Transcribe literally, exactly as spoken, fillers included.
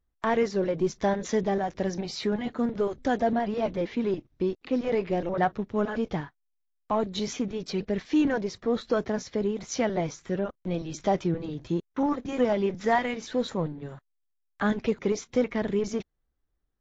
Ha reso le distanze dalla trasmissione condotta da Maria De Filippi, che gli regalò la popolarità. Oggi si dice perfino disposto a trasferirsi all'estero, negli Stati Uniti, pur di realizzare il suo sogno. Anche Christer Carrisi,